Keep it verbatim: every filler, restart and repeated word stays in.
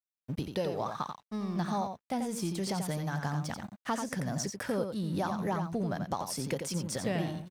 比对我好，嗯，然后但是其实就像Selina刚刚讲，他是可能是刻意要让部门保持一个竞争力，